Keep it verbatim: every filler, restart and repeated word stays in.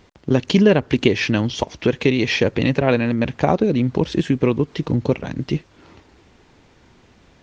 La Killer Application è un software che riesce a penetrare nel mercato e ad imporsi sui prodotti concorrenti.